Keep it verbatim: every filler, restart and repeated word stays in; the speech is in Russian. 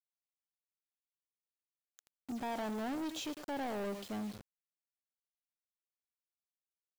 Барановичи караоке.